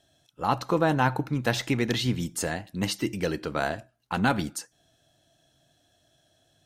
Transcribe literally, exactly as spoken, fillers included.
Látkové nákupní tašky vydrží více než ty igelitové a navíc